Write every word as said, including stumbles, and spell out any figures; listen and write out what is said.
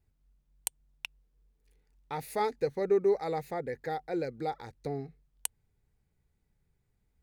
Afã teƒeɖoɖo alafa ɖeka ele blaatɔ̃.